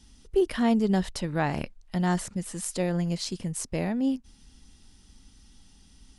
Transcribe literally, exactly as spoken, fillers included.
Be kind enough to write and ask Missus Sterling if she can spare me?